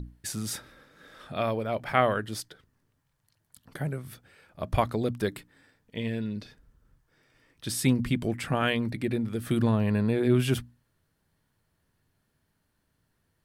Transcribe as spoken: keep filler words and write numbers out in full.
This uh, without power, just kind of apocalyptic, and just seeing people trying to get into the Food Lion, and it, it was just